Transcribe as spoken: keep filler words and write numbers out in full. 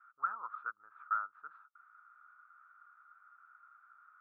"Well," said Miss Frances,